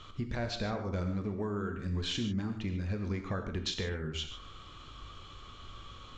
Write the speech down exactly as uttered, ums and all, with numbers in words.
He passed out without another word and was soon mounting the heavily carpeted stairs.